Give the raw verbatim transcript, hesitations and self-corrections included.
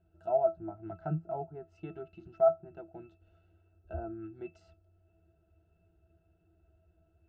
grauer zu machen. Man kann es auch jetzt hier durch diesen schwarzen Hintergrund ähm, mit